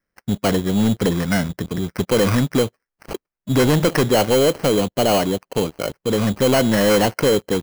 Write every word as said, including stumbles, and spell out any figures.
me parece muy impresionante, porque es que, por ejemplo, yo siento que ya robots había para varias cosas. Por ejemplo, la nevera que detecta